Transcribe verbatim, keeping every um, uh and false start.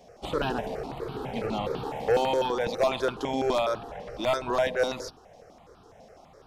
You know, oh, there's a collection to uh, young writers.